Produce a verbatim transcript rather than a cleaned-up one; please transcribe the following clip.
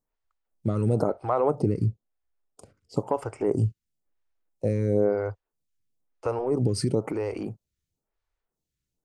معلومات ع- معلومات تلاقي، ثقافة تلاقي، آه... تنوير بصيرة تلاقي.